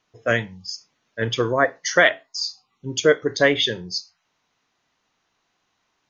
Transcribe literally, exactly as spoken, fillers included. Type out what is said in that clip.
things, and to write tracts, interpretations,